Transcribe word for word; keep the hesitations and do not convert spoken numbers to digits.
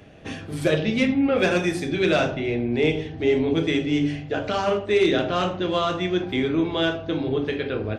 වැඩියෙන්ම වැරදි සිදු වෙලා තියෙන්නේ මේ මොහොතේදී යථාර්ථයේ යථාර්ථවාදීව තීරුම්මාත්ම මොහොතකට